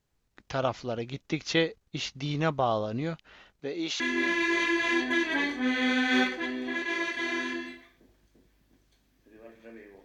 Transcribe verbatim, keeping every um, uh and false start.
taraflara gittikçe iş dine bağlanıyor ve iş